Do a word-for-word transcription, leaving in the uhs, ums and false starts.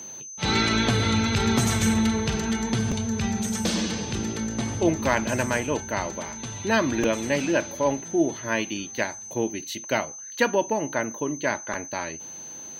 องค์การอนามัยโลกกล่าวว่าน้ำเหลืองในเลือดของผู้หายดีจากโควิด สิบเก้า จะบ่ป้องกันคนจากการตาย